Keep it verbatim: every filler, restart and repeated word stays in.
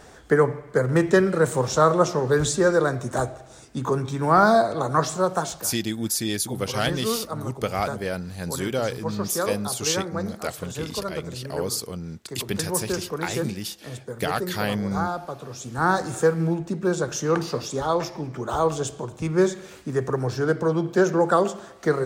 però permeten reforçar la solvència de l'entitat i continuar la nostra tasca. C D U, C S U wahrscheinlich gut beraten wären, Herrn Söder ins Rennen zu schicken. Davon gehe ich eigentlich aus. Und ich bin tatsächlich eigentlich gar kein... patrocinar i fer múltiples accions socials, culturals, esportives i de promoció de productes locals que